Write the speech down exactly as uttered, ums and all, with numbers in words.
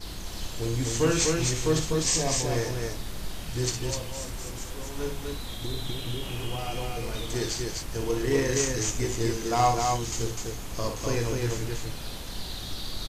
When you first, when you first put sample in, this, this, wide open like this, and what it is, is getting it loud to uh, play it on different, different.